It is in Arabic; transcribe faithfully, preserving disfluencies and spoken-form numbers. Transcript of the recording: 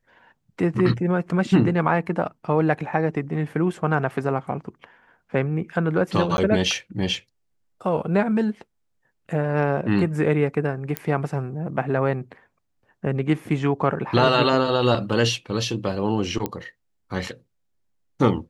ت- ت- ت- تمشي الدنيا معايا كده، اقول لك الحاجه تديني الفلوس وانا هنفذها لك على طول. فاهمني؟ انا دلوقتي زي ما قلت طيب لك. ماشي ماشي. اه نعمل آه امم. كيدز اريا كده، نجيب فيها مثلا بهلوان، نجيب فيه جوكر، لا الحاجات لا دي لا لا كلها. لا لا، بلاش بلاش البهلوان والجوكر. هيخ...